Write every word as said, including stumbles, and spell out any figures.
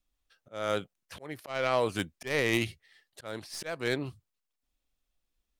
Uh, twenty-five dollars a day times seven